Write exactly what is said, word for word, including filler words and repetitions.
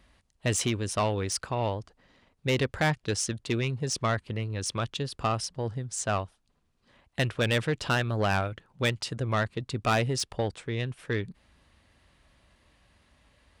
as he was always called, made a practice of doing his marketing as much as possible himself, and whenever time allowed, went to the market to buy his poultry and fruit.